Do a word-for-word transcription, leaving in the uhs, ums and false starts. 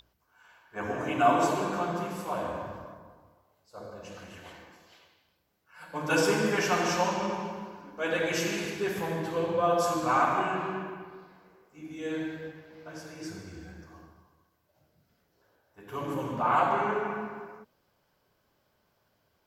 Wer hoch hinaus will, kann tief fallen, sagt ein Sprichwort. Und da sind wir schon schon bei der Geschichte vom Turmbau zu Babel, die wir als Lesung gehört haben. Der Turm von Babel